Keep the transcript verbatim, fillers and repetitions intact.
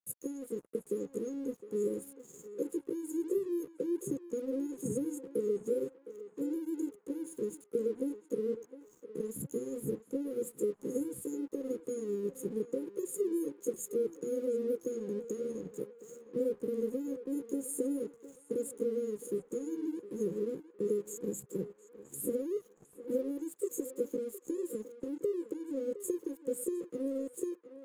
Скажет о театральных пьесах. Эти произведения учат понимать жизнь и людей, ненавидеть пошлость и любить труд. Рассказы, повести, пьесы Антона Павловича не только свидетельствуют о его уникальном таланте, но и проливают некий свет, раскрывающий тайны его личности. В своих юмористических рассказах Антон Павлович Чехов писал о мелочах